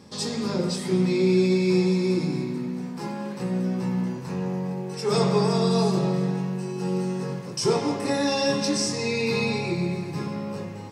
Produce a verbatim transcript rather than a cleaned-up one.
Too much for me. Trouble, trouble, can't you see?